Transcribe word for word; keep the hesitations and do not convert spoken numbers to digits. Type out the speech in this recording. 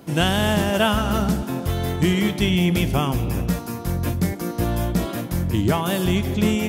Nära ut i min famn, jag är lycklig